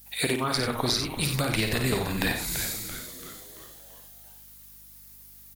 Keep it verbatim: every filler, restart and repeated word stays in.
e rimasero così in balia delle onde.